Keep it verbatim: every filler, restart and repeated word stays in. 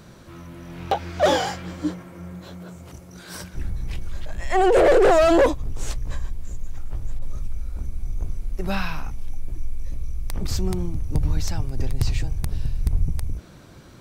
Anong ginagawa mo? Diba, gusto mong mabuhay sa modernisasyon?